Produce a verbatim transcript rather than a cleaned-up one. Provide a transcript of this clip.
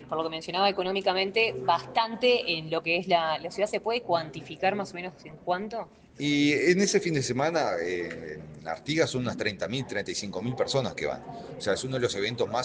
Por lo que mencionaba económicamente, bastante en lo que es la, la ciudad. ¿Se puede cuantificar más o menos en cuánto? Y en ese fin de semana, eh, en Artigas son unas treinta mil, treinta y cinco mil personas que van. O sea, es uno de los eventos más